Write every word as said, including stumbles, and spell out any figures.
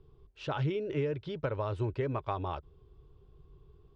شاہین year کی پروازوں کے مقامات